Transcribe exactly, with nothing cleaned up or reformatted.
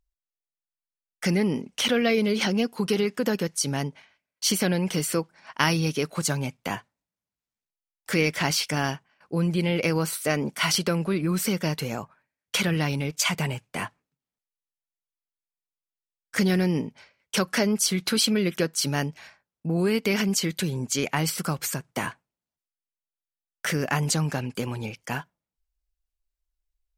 그는 캐롤라인을 향해 고개를 끄덕였지만 시선은 계속 아이에게 고정했다. 그의 가시가 온딘을 에워싼 가시덩굴 요새가 되어 캐롤라인을 차단했다. 그녀는 격한 질투심을 느꼈지만 뭐에 대한 질투인지 알 수가 없었다. 그 안정감 때문일까?